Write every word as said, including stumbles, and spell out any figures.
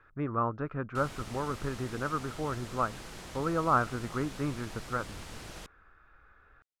Meanwhile, Dick had dressed with more rapidity than ever before in his life, fully alive to the great dangers that threatened.